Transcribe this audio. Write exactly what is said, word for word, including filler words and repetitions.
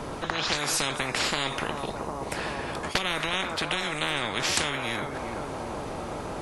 has something comparable. What I'd like to do now is show you